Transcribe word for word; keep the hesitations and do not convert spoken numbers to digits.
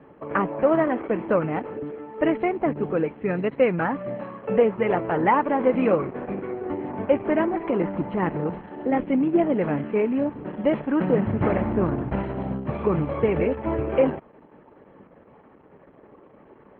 a todas las personas, presenta su colección de temas desde la Palabra de Dios. Esperamos que al escucharlos, la semilla del Evangelio dé fruto en su corazón. Con ustedes, el